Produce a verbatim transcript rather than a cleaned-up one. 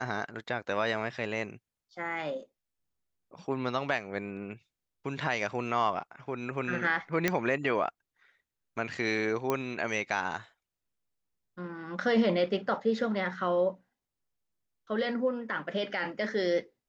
อ่ะฮะรู้จักแต่ว่ายังไม่เคยเล่นใช่หุ้นมันต้องแบ่งเป็นหุ้นไทยกับหุ้นนอกอ่ะหุ้นหุ้นอ่าฮะหุ้นที่ผมเล่นอยู่อ่ะมันคือหุ้นอเมริกาอืมเคยเห็นใน ติ๊กต็อก ที่ช่วงเนี้ยเขาเขาเล่นหุ้นต่างประเทศกันก็คือ